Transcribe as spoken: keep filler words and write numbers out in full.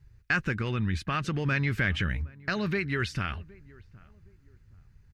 Ethical and responsible manufacturing. Elevate your style.